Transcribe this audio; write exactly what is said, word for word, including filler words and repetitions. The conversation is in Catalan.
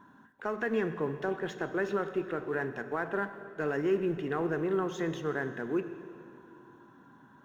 Cal tenir en compte el que estableix l'article quaranta-quatre de la Llei vint-i-nou de mil nou-cents noranta-vuit